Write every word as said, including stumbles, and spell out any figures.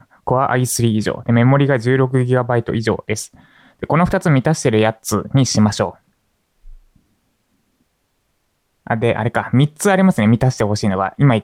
Core アイスリー 以上で、メモリが じゅうろくギガバイト 以上です。で、このふたつ満たしてるやつにしましょう。あ、で、あれか、みっつありますね。満たしてほしいのは。今言っ